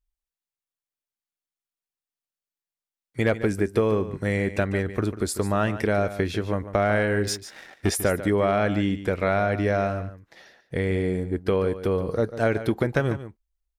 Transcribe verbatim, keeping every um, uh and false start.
Mira, pues de todo, eh, también por supuesto Minecraft, Age of Empires, Stardew Valley, Terraria, eh, de todo, de todo. A, a ver, tú cuéntame